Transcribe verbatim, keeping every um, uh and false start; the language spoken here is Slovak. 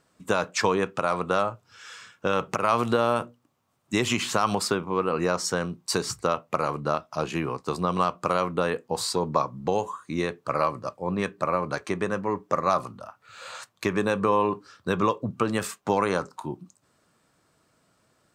Čo je pravda? Pravda, Ježiš sám o sebe povedal, ja som cesta, pravda a život. To znamená, pravda je osoba. Boh je pravda. On je pravda. Keby nebol pravda, keby nebol, nebylo úplne v poriadku,